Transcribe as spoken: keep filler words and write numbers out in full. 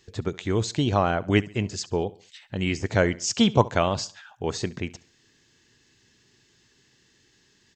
to book your ski hire with Intersport and use the code SKIPODCAST or simply